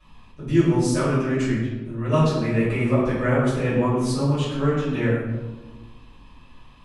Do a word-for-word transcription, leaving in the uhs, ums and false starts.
The bugles sounded the retreat, and reluctantly they gave up the ground which they had won with so much courage and daring.